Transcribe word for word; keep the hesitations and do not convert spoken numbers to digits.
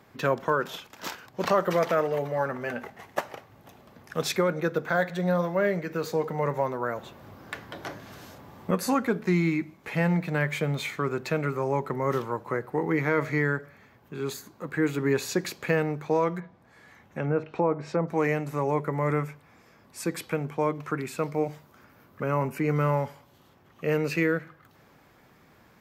Detail parts. We'll talk about that a little more in a minute. Let's go ahead and get the packaging out of the way and get this locomotive on the rails. Let's look at the pin connections for the tender of the locomotive real quick. What we have here is just appears to be a six pin plug, and this plugs simply into the locomotive. Six pin plug, pretty simple. Male and female ends here.